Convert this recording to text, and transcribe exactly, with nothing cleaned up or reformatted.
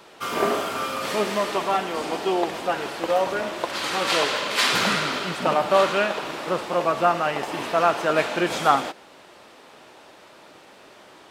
Po zmontowaniu modułu w stanie surowym wchodzą instalatorzy, rozprowadzana jest instalacja elektryczna